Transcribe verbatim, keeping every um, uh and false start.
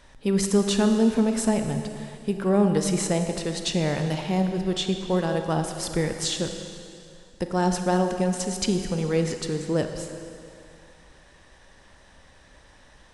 He was still trembling from excitement. He groaned as he sank into his chair, and the hand with which he poured out a glass of spirits shook. The glass rattled against his teeth when he raised it to his lips.